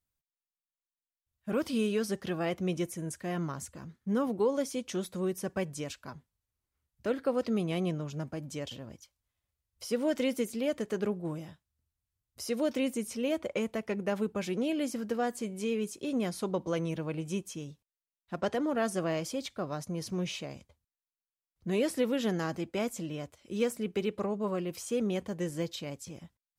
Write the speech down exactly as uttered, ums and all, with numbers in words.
Рот ее закрывает медицинская маска, но в голосе чувствуется поддержка. Только вот меня не нужно поддерживать. Всего тридцать лет — это другое. Всего тридцать лет — это когда вы поженились в двадцать девять и не особо планировали детей, а потому разовая осечка вас не смущает. Но если вы женаты пять лет, если перепробовали все методы зачатия,